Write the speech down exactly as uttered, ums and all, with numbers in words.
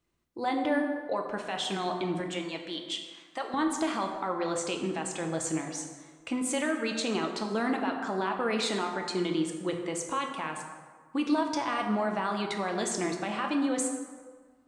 lender or professional in Virginia Beach that wants to help our real estate investor listeners. Consider reaching out to learn about collaboration opportunities with this podcast. We'd love to add more value to our listeners by having you as